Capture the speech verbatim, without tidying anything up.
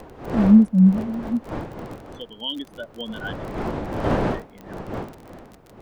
So the longest that one that I did was